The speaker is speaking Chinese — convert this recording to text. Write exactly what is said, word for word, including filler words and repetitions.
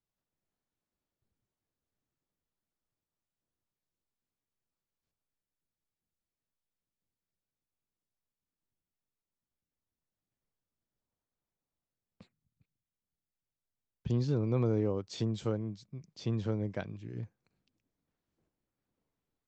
平时怎么那么的有青春青春的感觉？